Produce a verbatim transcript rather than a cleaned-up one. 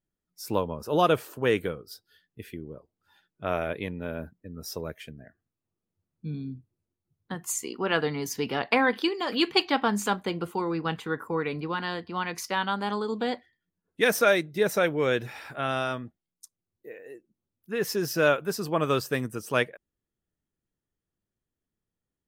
slow-mos, a lot of fuegos, if you will, uh, in the in the selection there. Mm. Let's see what other news we got. Eric, you know, you picked up on something before we went to recording. Do you want to do you want to expound on that a little bit? Yes, I yes I would. Um, this is uh, this is one of those things that's like,